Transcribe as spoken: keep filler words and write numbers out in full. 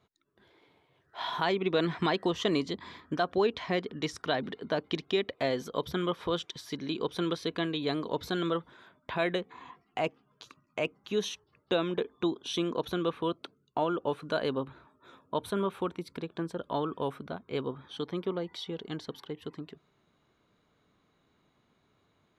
Hi everyone, my question is, the poet has described the cricket as option number first silly, option number second young, option number third accustomed to sing, option number fourth all of the above. Option number fourth is correct answer, all of the above. So thank you, like, share and subscribe. So thank you.